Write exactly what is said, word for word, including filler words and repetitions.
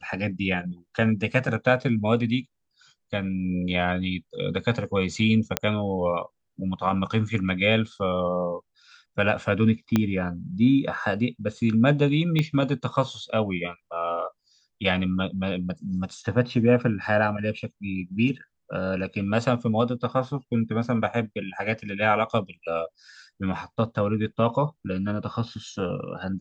الحاجات دي يعني. وكان الدكاتره بتاعت المواد دي كان يعني دكاتره كويسين، فكانوا ومتعمقين في المجال، ف فلا فادوني كتير يعني. دي أحادي، بس الماده دي مش ماده تخصص قوي يعني، ما يعني ما, ما, ما ما تستفادش بيها في الحياه العمليه بشكل كبير. آه، لكن مثلا في مواد التخصص كنت مثلا بحب الحاجات اللي ليها علاقه بال- بمحطات توليد الطاقه، لان انا تخصص